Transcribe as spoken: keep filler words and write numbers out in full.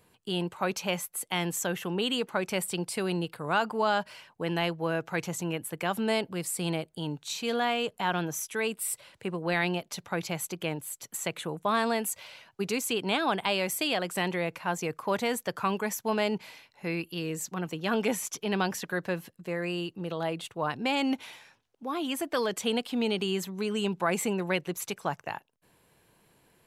in protests and social media protesting too in Nicaragua when they were protesting against the government. We've seen it in Chile, out on the streets, people wearing it to protest against sexual violence. We do see it now on A O C. Alexandria Ocasio-Cortez, the congresswoman who is one of the youngest in amongst a group of very middle-aged white men. Why is it the Latina community is really embracing the red lipstick like that?